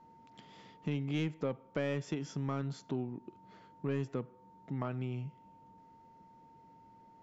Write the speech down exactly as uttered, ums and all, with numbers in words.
he gave the pair six months to raise the money